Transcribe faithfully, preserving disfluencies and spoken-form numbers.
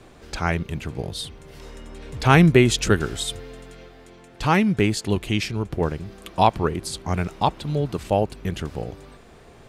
time intervals. Time-based triggers. Time-based location reporting operates on an optimal default interval.